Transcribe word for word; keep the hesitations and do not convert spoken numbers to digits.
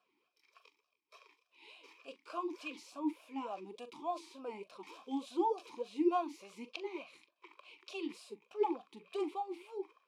Et quand il s'enflamme de transmettre aux autres humains ses éclairs, qu'il se plante devant vous